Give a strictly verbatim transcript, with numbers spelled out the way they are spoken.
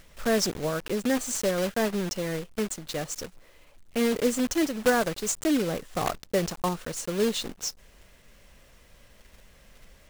present work is necessarily fragmentary and suggestive, and is intended rather to stimulate thought than to offer solutions.